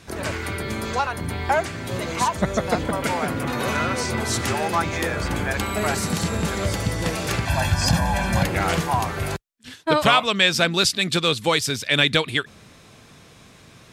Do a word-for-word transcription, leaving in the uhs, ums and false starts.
What on earth did happen to that poor boy? Nurse stole my years in medical practice. Like, oh my God, hard. The problem is I'm listening to those voices and I don't hear